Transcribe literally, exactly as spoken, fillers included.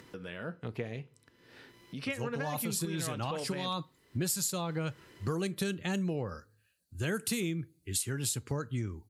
in there. Okay. You can't run a vacuum cleaner on twelve Oshawa, Mississauga, Burlington, and more. Their team is here to support you.